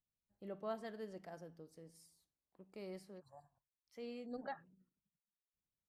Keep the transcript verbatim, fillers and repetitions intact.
Y lo puedo hacer desde casa, entonces creo que eso es. Sí, nunca.